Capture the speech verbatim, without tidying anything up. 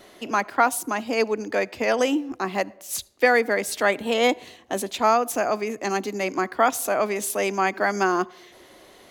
My crust, my hair wouldn't go curly. I had very, very straight hair as a child, so obviously, and I didn't eat my crust, so obviously my grandma